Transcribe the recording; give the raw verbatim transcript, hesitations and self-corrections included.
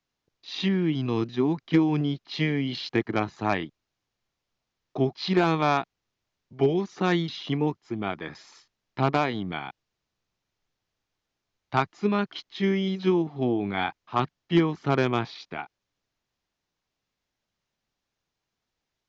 周囲の状況に注意してください。こちらは防災下妻です。ただいま、竜巻注意情報が発表されました。